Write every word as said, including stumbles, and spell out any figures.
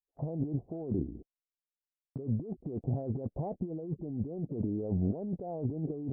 one hundred forty. The district has a population density of one thousand eight hundred.